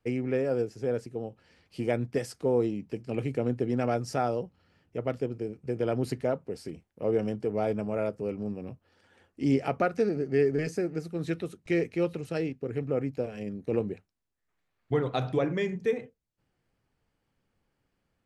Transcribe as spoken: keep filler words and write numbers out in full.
increíble, ha de ser así como gigantesco y tecnológicamente bien avanzado. Y aparte de, de- de la música, pues sí, obviamente va a enamorar a todo el mundo, ¿no? Y aparte de, de- de ese- de esos conciertos, ¿qué, qué otros hay, por ejemplo, ahorita en Colombia? Bueno, actualmente